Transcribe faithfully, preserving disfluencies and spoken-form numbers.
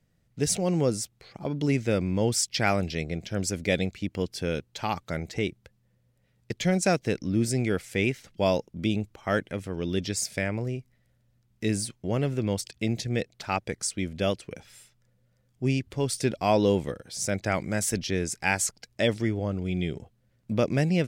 This one was probably the most challenging in terms of getting people to talk on tape. It turns out that losing your faith while being part of a religious family is one of the most intimate topics we've dealt with. We posted all over, sent out messages, asked everyone we knew. But many of